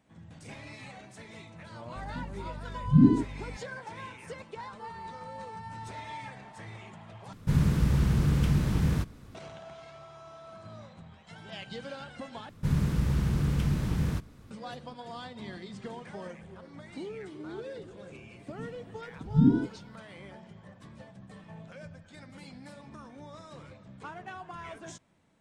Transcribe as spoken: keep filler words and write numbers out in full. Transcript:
All right, Ultimate, put your hands together. Yeah, give it up for Mike. His life on the line here. He's going for it. thirty-foot plunge. I don't know, Miles.